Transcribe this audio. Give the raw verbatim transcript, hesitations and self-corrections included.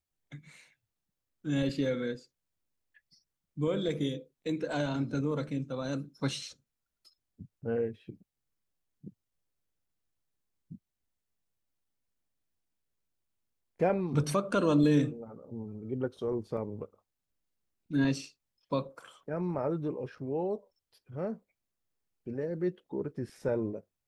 ماشي يا باشا. بقول لك ايه، انت آه انت دورك انت بقى، يلا خش. ماشي. كم بتفكر ولا ايه؟ نجيب لك سؤال صعب بقى. ماشي، فكر. كم عدد الأشواط ها في لعبة كرة السلة؟